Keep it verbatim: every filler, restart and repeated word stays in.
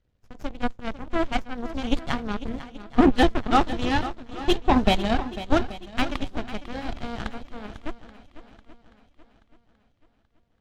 Das ist wieder früher dunkel, heißt man muss mehr Licht anmachen. Und dafür brauchen wir Ping-Pong-Bälle und eine Lichterkette.